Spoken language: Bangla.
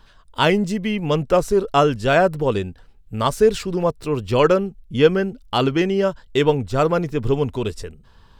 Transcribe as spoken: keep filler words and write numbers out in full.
আইনজীবী মনতাসের আল জায়াত বলেন, নাসের শুধুমাত্র জর্ডান, ইয়েমেন, আলবেনিয়া এবং জার্মানিতে ভ্রমণ করেছেন।